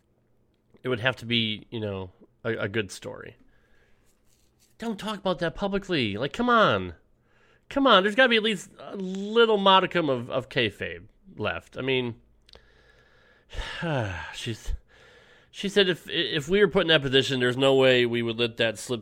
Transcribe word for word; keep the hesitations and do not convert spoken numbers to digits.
It would have to be, you know, a, a good story. Don't talk about that publicly. Like, come on. Come on. There's got to be at least a little modicum of, of kayfabe left. I mean, she's... She said if if we were put in that position, there's no way we would let that slip